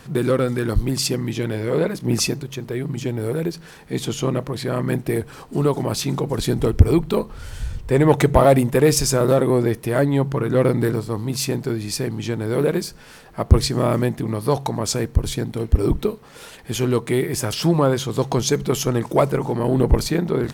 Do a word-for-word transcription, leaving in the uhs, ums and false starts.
del orden de los mil cien millones de dólares, mil ciento ochenta y un millones de dólares. Esos son aproximadamente uno coma cinco por ciento del producto. Tenemos que pagar intereses a lo largo de este año por el orden de los dos mil ciento dieciséis millones de dólares, aproximadamente unos dos coma seis por ciento del producto. Eso es lo que, esa suma de esos dos conceptos son el cuatro coma uno por ciento del